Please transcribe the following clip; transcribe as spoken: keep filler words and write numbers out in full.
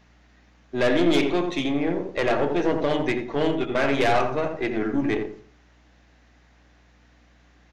La lignée Coutinho est la représentante des comtes de Marialva et de Loulé.